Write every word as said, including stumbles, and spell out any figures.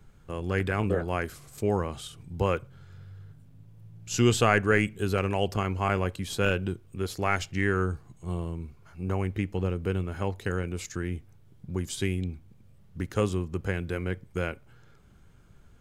uh, lay down their yeah. life for us. But suicide rate is at an all-time high, like you said. This last year, um, knowing people that have been in the healthcare industry, we've seen, because of the pandemic, that